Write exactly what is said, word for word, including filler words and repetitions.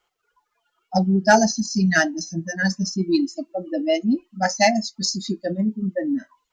El brutal assassinat de centenars de civils a prop de Beni va ser específicament condemnat.